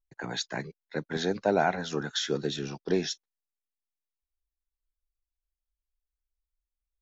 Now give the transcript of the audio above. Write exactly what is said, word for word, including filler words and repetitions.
de Cabestany representa la resurrecció de Jesucrist.